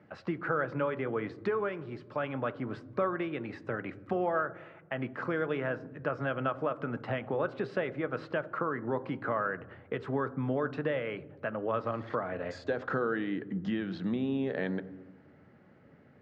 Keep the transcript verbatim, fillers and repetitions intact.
Steve Kerr has no idea what he's doing. He's playing him like he was thirty and he's thirty-four, and he clearly has doesn't have enough left in the tank. Well, let's just say if you have a Steph Curry rookie card, it's worth more today than it was on Friday. Steph Curry gives me and